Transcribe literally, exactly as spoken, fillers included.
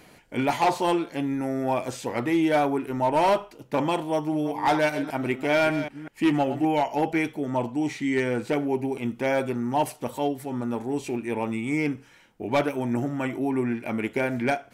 اللي حصل انه السعودية والامارات تمردوا على الامريكان في موضوع اوبك ومرضوش يزودوا انتاج النفط خوفا من الروس والايرانيين، وبدأوا ان هم يقولوا للامريكان لا